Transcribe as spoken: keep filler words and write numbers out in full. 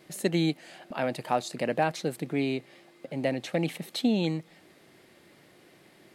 City. I went to college to get a bachelor's degree, and then in twenty fifteen,